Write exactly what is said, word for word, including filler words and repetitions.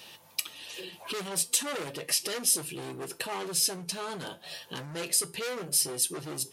He has toured extensively with Carlos Santana and makes appearances with his